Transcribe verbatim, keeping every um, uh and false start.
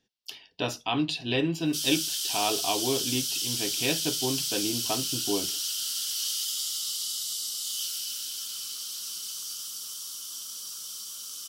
Das Amt Lenzen-Elbtalaue liegt im Verkehrsverbund Berlin-Brandenburg.